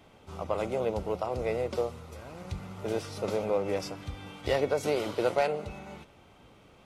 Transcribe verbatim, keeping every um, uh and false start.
Apalagi yang lima puluh tahun kayaknya itu itu sesuatu yang luar biasa. Ya kita sih Peter Pan